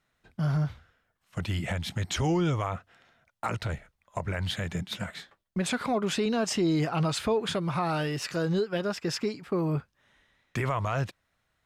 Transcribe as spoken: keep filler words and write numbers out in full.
Aha. Fordi hans metode var aldrig at blande sig i den slags. Men så kommer du senere til Anders Fogh, som har skrevet ned, hvad der skal ske på... Det var meget